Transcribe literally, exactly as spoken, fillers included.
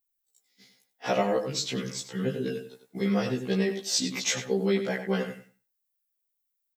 Had our instruments permitted it, we might have been able to see the trouble way back when.